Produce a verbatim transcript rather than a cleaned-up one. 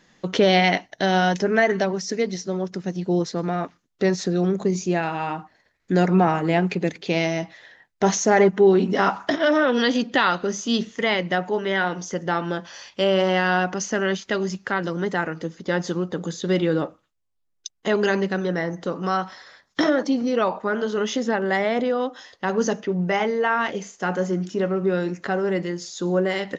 che eh, tornare da questo viaggio è stato molto faticoso, ma penso che comunque sia normale, anche perché passare poi da una città così fredda come Amsterdam e a passare a una città così calda come Taranto, effettivamente, soprattutto in questo periodo, è un grande cambiamento, ma ti dirò, quando sono scesa all'aereo, la cosa più bella è stata sentire proprio il calore del sole,